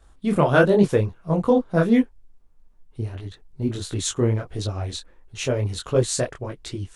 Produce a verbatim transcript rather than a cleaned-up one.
You've not heard anything, uncle, have you?" he added, needlessly screwing up his eyes and showing his close-set white teeth.